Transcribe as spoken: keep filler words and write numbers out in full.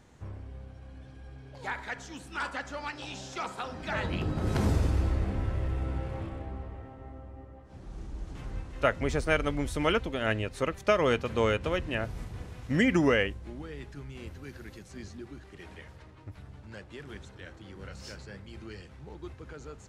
Я хочу знать, о чем они еще солгали. Так, мы сейчас, наверное, будем в самолет угонять. А, нет, сорок второй это до этого дня. Мидуэй. Уэйт умеет выкрутиться из любых передряг. На первый взгляд, его рассказы о Мидуэе могут показаться